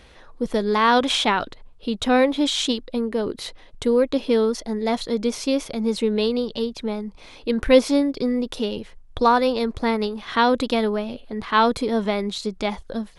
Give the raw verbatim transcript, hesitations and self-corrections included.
With a loud shout, he turned his sheep and goats toward the hills and left Odysseus and his remaining eight men imprisoned in the cave, plotting and planning how to get away and how to avenge the death of